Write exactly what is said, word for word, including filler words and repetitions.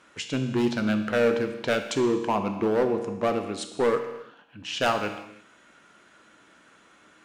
Christian beat an imperative tattoo upon the door with the butt of his quirt and shouted,